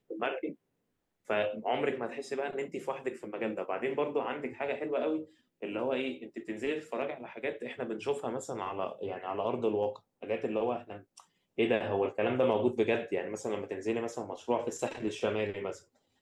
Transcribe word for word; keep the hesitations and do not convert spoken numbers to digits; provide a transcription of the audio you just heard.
في الماركتنج، فعمرك ما هتحس بقى ان انت في وحدك في المجال ده. بعدين برضو عندك حاجه حلوه قوي اللي هو ايه، انت بتنزلي تتفرجي على حاجات احنا بنشوفها مثلا على يعني على ارض الواقع، حاجات اللي هو احنا ايه ده، هو الكلام ده موجود بجد. يعني مثلا لما تنزلي مثلا مشروع في الساحل الشمالي مثلا،